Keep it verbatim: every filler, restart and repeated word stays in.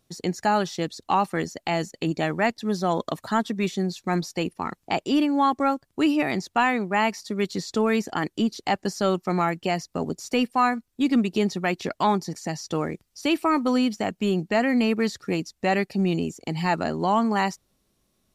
in scholarships offers as a direct result of contributions from State Farm. At Eating While Broke, we hear inspiring rags to riches stories on each episode from our guests, but with State Farm, you can begin to write your own success story. State Farm believes that being better neighbors creates better communities and have a long-lasting